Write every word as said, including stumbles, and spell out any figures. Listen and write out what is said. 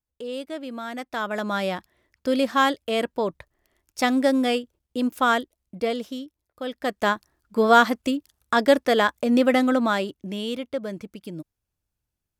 ഏക വിമാനത്താവളമായ തുലിഹാൽ എയർപോർട്ട്, ചംഗംഗൈ, ഇംഫാൽ, ഡൽഹി, കൊൽക്കത്ത, ഗുവാഹത്തി, അഗർത്തല എന്നിവിടങ്ങളുമായി നേരിട്ട് ബന്ധിപ്പിക്കുന്നു.